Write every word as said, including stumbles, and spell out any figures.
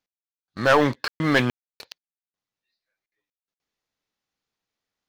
Mewn pum munud.